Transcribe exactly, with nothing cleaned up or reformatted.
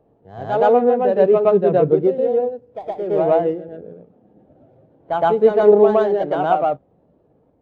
Nah, kalau, kalau memang dari bank sudah begitu, ya kasih kasihkan rumahnya. Kenapa?